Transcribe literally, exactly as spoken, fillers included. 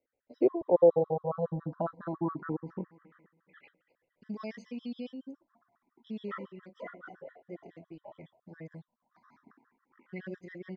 ¿Sí? ¿O vas a intentar algún otro curso? Voy a seguir yendo y voy a ir a de terapia. De negocio